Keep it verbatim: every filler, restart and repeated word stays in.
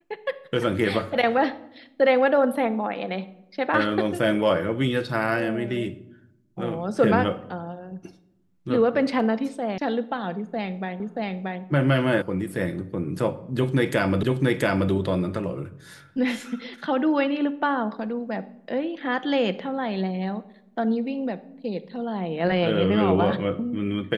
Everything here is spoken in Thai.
เคยสังเกตปะแสดงว่าแสดงว่าโดนแซงบ่อยอะเนี่ยใช่เออปะ โดนแซงบ่อยแล้ววิ่งช้า เๆยังไม่รีบอออ๋อแล้วส่วนมากเห็นแบบเออหแบบรือว่าเป็นฉันนะที่แซงฉันหรือเปล่าที่แซงไปไม่ไม่ไม่คนที่แซงทุกคนชอบยกนาฬิกามายกนาฬิกามาดูตอนนั้นตลอดเลย เขาดูไอ้นี่หรือเปล่าเขาดูแบบเอ้ยฮาร์ทเรทเท่าไหร่แล้วตอนนี้วิ่งแบบเพจเท่าไหร่อะไรอเออย่างเงี้ยนึกออกปะไม่รู้ว่ามันอืมมันมันเป็น